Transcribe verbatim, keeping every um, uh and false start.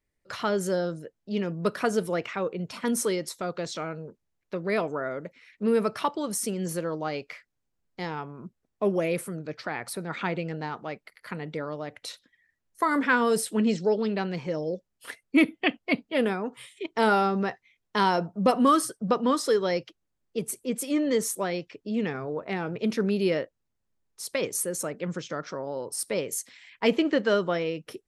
because of, you know, because of like how intensely it's focused on the railroad. I mean, we have a couple of scenes that are like um, away from the tracks when they're hiding in that like kind of derelict farmhouse, when he's rolling down the hill, you know, um, uh, but most, but mostly like it's, it's in this like, you know, um, intermediate space, this like infrastructural space. I think that the like